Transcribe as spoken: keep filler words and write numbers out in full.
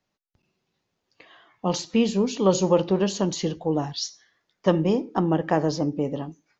Als pisos les obertures són circulars, també emmarcades en pedra.